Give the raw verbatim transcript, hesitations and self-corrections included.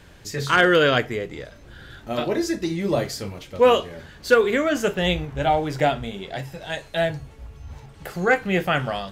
I really like the idea. Uh, uh, what is it that you like so much about well, the idea? Well, so here was the thing that always got me. I, th I, I correct me if I'm wrong.